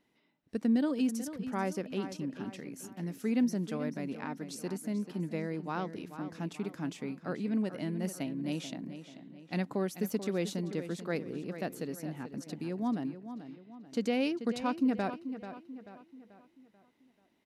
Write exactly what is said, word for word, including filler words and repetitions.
But the Middle East is comprised of eighteen countries, and the freedoms enjoyed by the average citizen can vary wildly from country to country or even within the same nation. And of course, the situation differs greatly if that citizen happens to be a woman. Today, we're talking about